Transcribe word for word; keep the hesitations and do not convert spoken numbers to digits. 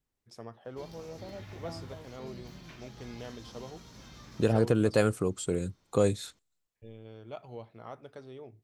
سمك حلوة ويعتمد، وبس ده كان أول يوم. ممكن نعمل شبهه دي بس الحاجات أول اللي بس. تعمل في الأقصر يعني كويس. آه لا، هو احنا قعدنا كذا يوم.